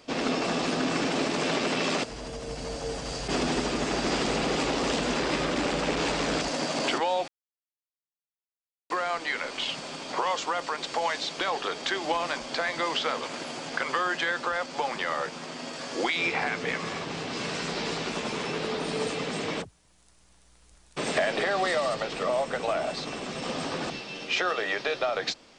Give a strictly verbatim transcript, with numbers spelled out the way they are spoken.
Units. Cross-reference points Delta two one and Tango seven. Converge aircraft Boneyard. We have him. And here we are, Mister Hawk, at last. Surely you did not expect